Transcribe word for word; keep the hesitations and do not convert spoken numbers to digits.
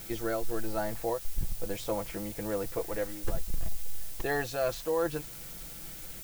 these rails were designed for, but there's so much room you can really put whatever you like. There's uh, storage and